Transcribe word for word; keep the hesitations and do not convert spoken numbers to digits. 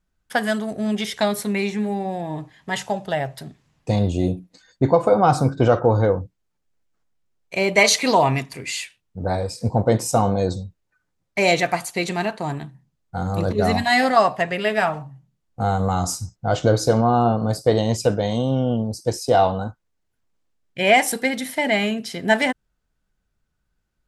fazendo um descanso mesmo mais completo. Entendi. E qual foi o máximo que tu já correu? É dez quilômetros. Dez. Em competição mesmo. É, já participei de maratona. Ah, Inclusive legal. na Europa, é bem legal. Ah, massa. Acho que deve ser uma, uma experiência bem especial, né? É super diferente. Na